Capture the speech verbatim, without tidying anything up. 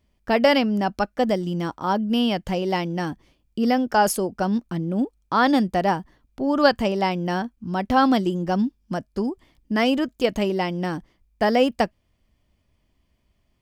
ಕಡರೆಮ್‌ನ ಪಕ್ಕದಲ್ಲಿನ ಆಗ್ನೇಯ ಥೈಲ್ಯಾಂಡ್‌ನ ಇಲಂಕಾಸೋಕಮ್ ಅನ್ನು ಆನಂತರ ಪೂರ್ವ ಥೈಲ್ಯಾಂಡ್‌ನ ಮಠಾಮಲಿಂಗಮ್ ಮತ್ತು ನೈಋತ್ಯ ಥೈಲ್ಯಾಂಡ್‌ನ ತಲೈತಕ್ಕಾನ್